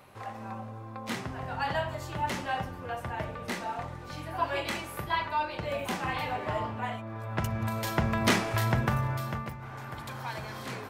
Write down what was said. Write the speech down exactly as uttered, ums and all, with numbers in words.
I love that she has to know to call us daddy as well. She's a fucking slag going this.